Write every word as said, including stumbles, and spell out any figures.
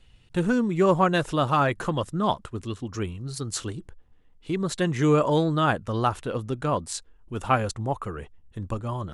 To whom Yorhorneth Lahai cometh not with little dreams and sleep, he must endure all night the laughter of the gods with highest mockery in Pegana.